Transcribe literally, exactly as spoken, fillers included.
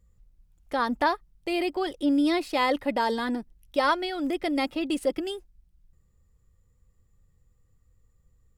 कांता, तेरे कोल इन्नियां शैल खडालां न। क्या में उं'दे कन्नै खेढी सकनीं?